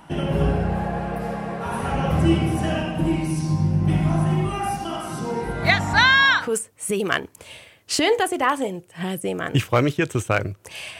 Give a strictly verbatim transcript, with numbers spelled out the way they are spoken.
Yes, sir! Markus Seemann. Schön, dass Sie da sind, Herr Seemann. Ich freue mich, hier zu sein.